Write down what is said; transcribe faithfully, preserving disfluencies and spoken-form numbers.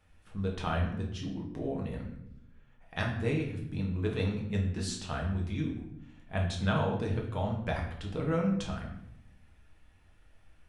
from the time that you were born in, and they have been living in this time with you, and now they have gone back to their own time.